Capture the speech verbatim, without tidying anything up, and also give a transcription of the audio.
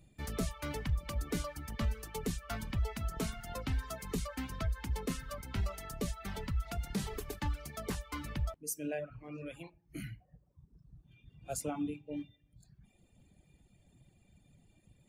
बिस्मिल्लाहिर्रहमानिर्रहीम। अस्सलाम वालेकुम।